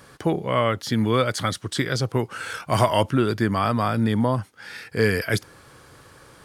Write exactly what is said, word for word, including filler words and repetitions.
på, og sin måde at transportere sig på, og har oplevet, at det er meget, meget nemmere. Øh, altså